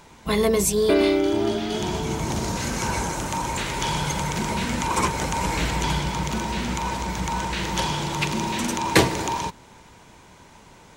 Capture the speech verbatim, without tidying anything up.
والليموزين.